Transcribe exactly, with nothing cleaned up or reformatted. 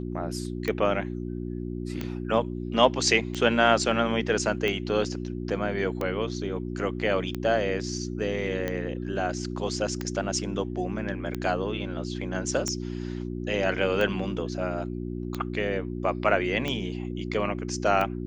más. Qué padre. Sí. No, no, pues sí, suena, suena muy interesante y todo este t- tema de videojuegos, yo creo que ahorita es de las cosas que están haciendo boom en el mercado y en las finanzas eh, alrededor del mundo, o sea, creo que va para bien y, y qué bueno que te está